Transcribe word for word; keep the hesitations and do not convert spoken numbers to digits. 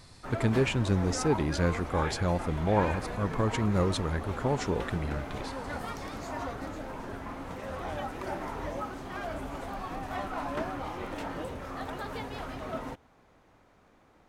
The conditions in the cities as regards health and morals are approaching those of agricultural communities.